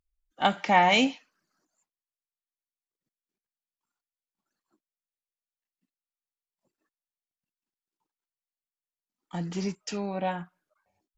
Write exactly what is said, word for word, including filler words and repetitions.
Ok. Addirittura.